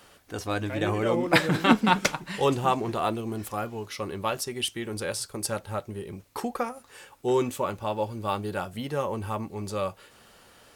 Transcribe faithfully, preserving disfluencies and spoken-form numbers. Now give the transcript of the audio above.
Das war eine Keine Wiederholung. Wiederholung. Und haben unter anderem in Freiburg schon im Waldsee gespielt. Unser erstes Konzert hatten wir im KUKA und vor ein paar Wochen waren wir da wieder und haben unser